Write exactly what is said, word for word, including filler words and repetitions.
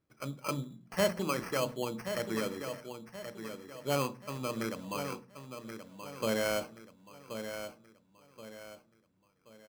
I'm, I'm passing myself once every other day. I don't, I'm not made of money. But, uh, but, uh, but, uh,